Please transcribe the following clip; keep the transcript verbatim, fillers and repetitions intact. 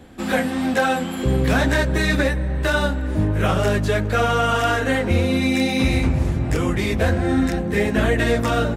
ಕಂಡ ಘನತೆವೆತ್ತ ರಾಜಕಾರಣಿ ನುಡಿದಂತೆ ನಡೆವ